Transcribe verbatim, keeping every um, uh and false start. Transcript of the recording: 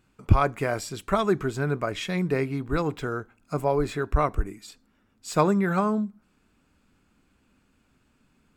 The podcast is proudly presented by Shane Dagey, Realtor of Always Here Properties. Selling your home?